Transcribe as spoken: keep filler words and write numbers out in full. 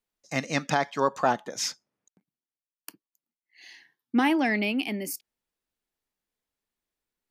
and impact your practice? My learning in this